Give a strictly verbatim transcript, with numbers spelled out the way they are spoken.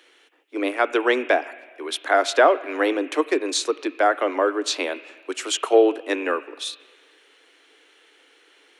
You may have the ring back. It was passed out, and Raymond took it and slipped it back on Margaret's hand, which was cold and nerveless.